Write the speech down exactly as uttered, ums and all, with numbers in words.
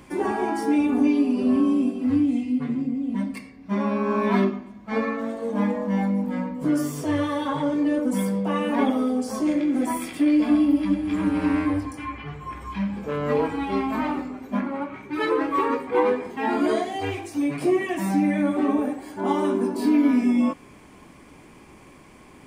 makes me weak. The sound of the sparrows in the street. Makes me kiss you on the cheek.